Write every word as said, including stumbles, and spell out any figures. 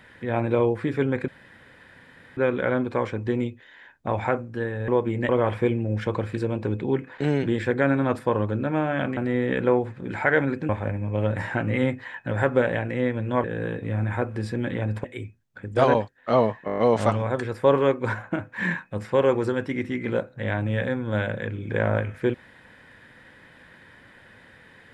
يعني لو في فيلم كده الاعلان بتاعه شدني، او حد هو بيتفرج على الفيلم وشكر فيه زي ما انت بتقول، امم. بيشجعني ان انا اتفرج. انما يعني يعني لو الحاجه من الاتنين صراحة يعني ما بغ... يعني ايه، انا بحب يعني ايه من نوع آه، يعني حد سمع يعني اتفرج ايه، خد اه بالك. اه اه انا ما بحبش فاهمك. اتفرج اتفرج وزي ما تيجي تيجي، لا يعني يا اما ال- الفيلم